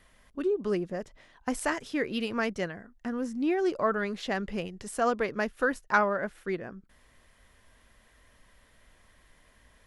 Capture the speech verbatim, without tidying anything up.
Would you believe it? I sat here eating my dinner and was nearly ordering champagne to celebrate my first hour of freedom.